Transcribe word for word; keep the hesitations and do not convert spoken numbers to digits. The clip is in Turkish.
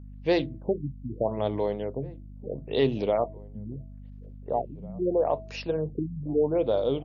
Ve çok güçlü insanlarla oynuyordum. elli lira. Ya böyle altmış liranın oluyor da öbür